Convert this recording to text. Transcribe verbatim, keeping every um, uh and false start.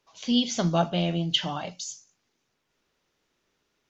Thieves and barbarian tribes.